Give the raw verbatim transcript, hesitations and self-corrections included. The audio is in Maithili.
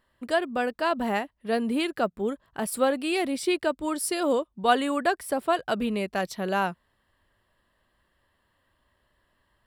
हुनकर बड़का भाई रणधीर कपूर आ स्वर्गीय ऋषि कपूर सेहो बॉलीवुडक सफल अभिनेता छलाह।